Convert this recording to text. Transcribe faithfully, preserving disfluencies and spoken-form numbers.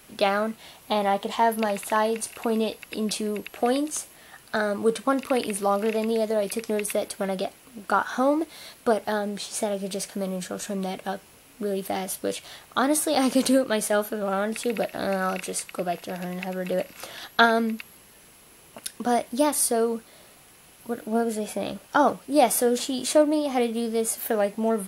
down, and I could have my sides pointed into points, um, which one point is longer than the other. I took notice of that when I get got home, but um, she said I could just come in and she'll trim that up really fast, which honestly I could do it myself if I wanted to, but uh, I'll just go back to her and have her do it. Um, but yeah, so what, what was I saying? Oh, yeah, so she showed me how to do this for like more